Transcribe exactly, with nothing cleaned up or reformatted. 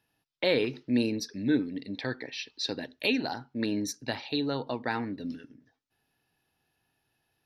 A means moon in Turkish, so that Ayla means the halo around the moon.